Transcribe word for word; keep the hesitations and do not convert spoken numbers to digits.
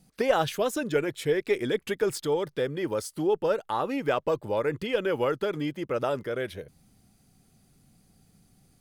તે આશ્વાસનજનક છે કે ઇલેક્ટ્રિકલ સ્ટોર તેમની વસ્તુઓ પર આવી વ્યાપક વોરંટી અને વળતર નીતિ પ્રદાન કરે છે.